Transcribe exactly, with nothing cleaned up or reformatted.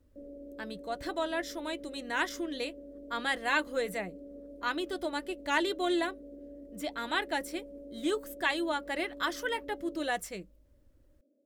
আমি কথা বলার সময় তুমি না শুনলে আমার রাগ হয়ে যায়। আমি তো তোমাকে কালই বললাম যে আমার কাছে লিউক স্কাইওয়াকারের আসল একটা পুতুল আছে।